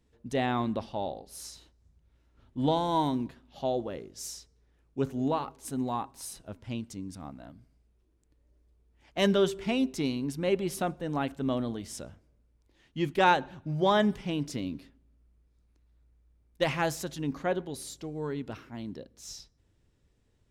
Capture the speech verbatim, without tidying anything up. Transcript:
down the halls. Long hallways with lots and lots of paintings on them. And those paintings may be something like the Mona Lisa. You've got one painting that has such an incredible story behind it.